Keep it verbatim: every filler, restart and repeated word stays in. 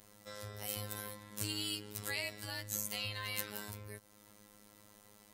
I am a deep red blood stain. I am a